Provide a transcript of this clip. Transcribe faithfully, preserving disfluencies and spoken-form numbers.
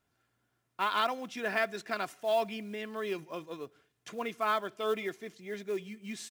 I, I don't want you to have this kind of foggy memory of, of, of twenty-five or thirty or fifty years ago. You, you